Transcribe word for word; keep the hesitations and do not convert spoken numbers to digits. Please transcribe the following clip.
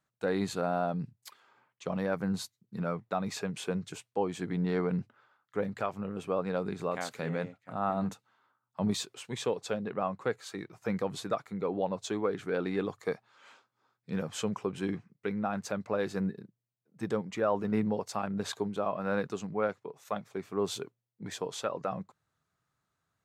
days. Um, Johnny Evans, you know, Danny Simpson, just boys who we knew, and Graham Kavanagh as well. You know, these lads Cav, came yeah, in, yeah, and and we we sort of turned it around quick. So I think obviously that can go one or two ways. Really, you look at, you know, some clubs who bring nine, ten players in, they don't gel, they need more time. This comes out, and then it doesn't work. But thankfully for us, it, we sort of settled down.